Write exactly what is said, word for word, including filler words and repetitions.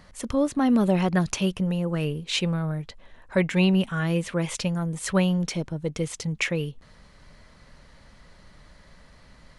"Suppose my mother had not taken me away," she murmured, her dreamy eyes resting on the swaying tip of a distant tree.